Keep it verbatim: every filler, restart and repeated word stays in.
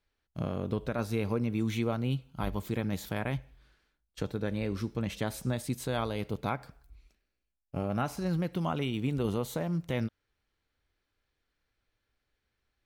Doteraz je hodne využívaný aj vo firemnej sfére, čo teda nie je už úplne šťastné síce, ale je to tak. Následne sme tu mali Windows osem, ten